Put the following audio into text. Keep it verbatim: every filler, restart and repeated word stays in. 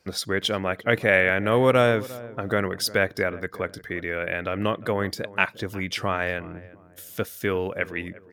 the Switch, I'm like, okay, I know what I've I'm going to expect out of the Collectopedia, and I'm not going to actively try and fulfill every